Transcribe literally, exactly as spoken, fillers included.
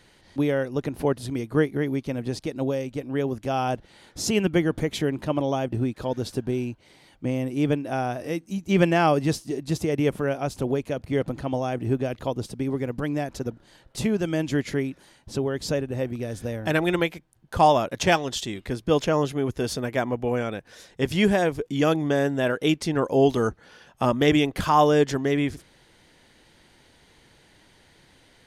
We are looking forward to it's going to be a great, great weekend of just getting away, getting real with God, seeing the bigger picture and coming alive to who he called us to be. Man, even uh, it, even now, just just the idea for us to wake up, gear up, and come alive to who God called us to be. We're going to bring that to the to the men's retreat, so we're excited to have you guys there. And I'm going to make a call out, a challenge to you, because Bill challenged me with this, and I got my boy on it. If you have young men that are eighteen or older, uh, maybe in college or maybe